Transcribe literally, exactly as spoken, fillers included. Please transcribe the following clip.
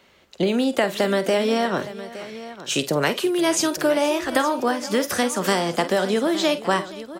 Limite ta flamme intérieure. Je suis ton accumulation de colère, d'angoisse, de stress, enfin t'as peur du rejet quoi.